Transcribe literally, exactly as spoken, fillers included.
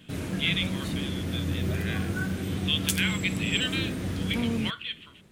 getting our business in the app. So to now get the internet, so we can market for